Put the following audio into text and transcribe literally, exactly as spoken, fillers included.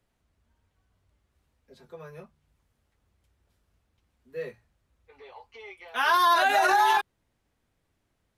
야, 잠깐만요. 네. 근데 어깨 얘기하. 아! 네!